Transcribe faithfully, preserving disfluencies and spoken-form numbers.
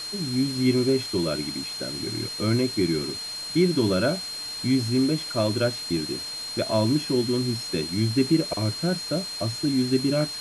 yüz yirmi beş dolar gibi işlem görüyor. Örnek veriyorum. bir dolara yüz yirmi beş kaldıraç girdi ve almış olduğun hisse yüzde bir artarsa aslında yüzde bir art